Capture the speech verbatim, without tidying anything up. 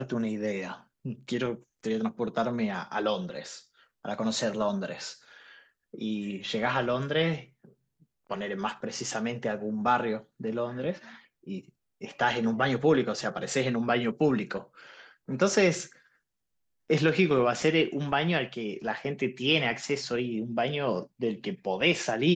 una idea. Quiero teletransportarme a, a Londres, para conocer Londres. Y llegas a Londres, poner más precisamente algún barrio de Londres, y estás en un baño público, o sea, apareces en un baño público. Entonces, es lógico que va a ser un baño al que la gente tiene acceso y un baño del que podés salir